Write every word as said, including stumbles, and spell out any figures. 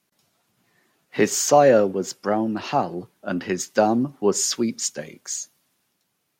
His sire was Brown Hal and his dam was Sweepstakes.